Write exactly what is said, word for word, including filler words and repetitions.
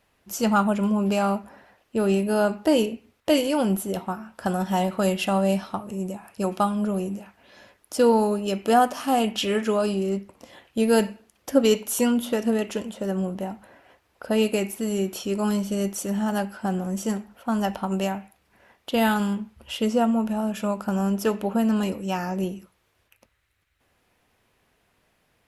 计划或者目标有一个备备用计划，可能还会稍微好一点，有帮助一点。就也不要太执着于一个特别精确、特别准确的目标，可以给自己提供一些其他的可能性放在旁边，这样实现目标的时候可能就不会那么有压力。